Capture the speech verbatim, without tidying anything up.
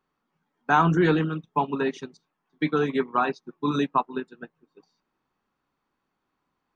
Boundary element formulations typically give rise to fully populated matrices.